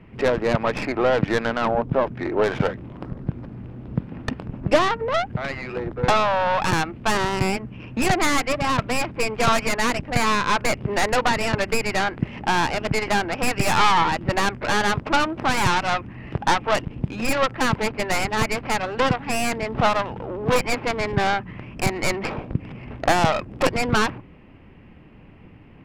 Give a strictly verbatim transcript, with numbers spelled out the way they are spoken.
Tell you how much she loves you, and then I want to talk to you. Wait a second. Governor? How are you, Lady Bird? Oh, I'm fine. You and I did our best in Georgia, and I declare, I bet nobody ever did it on, uh, ever did it on the heavier odds, and I'm, and I'm plumb proud of, of what you accomplished, and, and I just had a little hand in sort of witnessing and, uh, and, and uh, putting in my